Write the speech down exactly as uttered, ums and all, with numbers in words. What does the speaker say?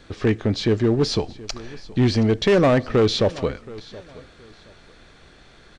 the frequency of your whistle using the T L I Crow software.